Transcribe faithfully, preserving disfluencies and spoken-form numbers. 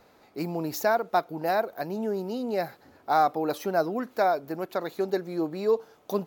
inmunizar, vacunar a niños y niñas, a población adulta de nuestra región del Biobío con